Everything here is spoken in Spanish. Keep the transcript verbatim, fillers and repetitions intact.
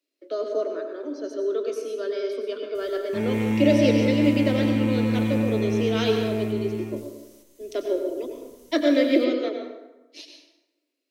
de todas formas, ¿no? O sea, seguro que sí, vale, es un viaje que vale la pena. No, quiero decir, si alguien me invita a Bali, no lo descarto por decir, ay, no, qué turístico. Tampoco, ¿no? No llevo nada.